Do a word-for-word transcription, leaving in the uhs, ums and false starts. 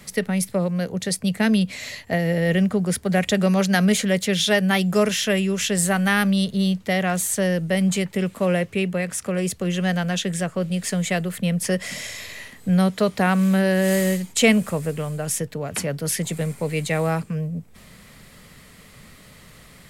Wszyscy Państwo uczestnikami rynku gospodarczego, można myśleć, że najgorsze już za nami i teraz będzie tylko lepiej, bo jak z kolei spojrzymy na naszych zachodnich sąsiadów, Niemcy, no to tam cienko wygląda sytuacja, dosyć bym powiedziała